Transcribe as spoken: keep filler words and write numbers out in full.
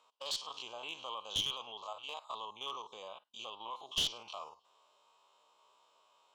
És partidari de l'adhesió de Moldàvia a la Unió Europea i al bloc occidental.